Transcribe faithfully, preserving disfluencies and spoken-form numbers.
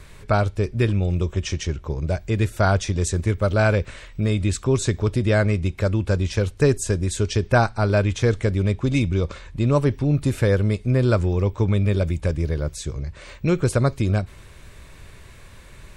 parte del mondo che ci circonda, ed è facile sentir parlare nei discorsi quotidiani di caduta di certezze, di società alla ricerca di un equilibrio, di nuovi punti fermi nel lavoro come nella vita di relazione. Noi questa mattina